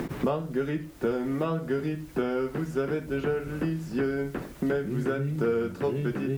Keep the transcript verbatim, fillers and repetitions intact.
Marguerite, Marguerite, vous avez de jolis yeux, mais vous êtes trop petite